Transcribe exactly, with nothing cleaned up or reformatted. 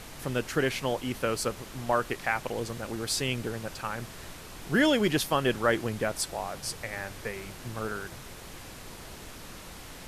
from the traditional ethos of market capitalism that we were seeing during that time. Really, we just funded right-wing death squads, and they murdered